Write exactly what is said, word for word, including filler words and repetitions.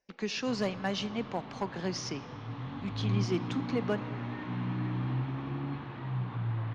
Quelque chose à imaginer pour progresser. Utilisez toutes les bonnes